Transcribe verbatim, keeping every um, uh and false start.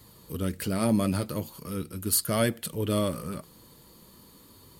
oder klar, man hat auch äh, geskypt oder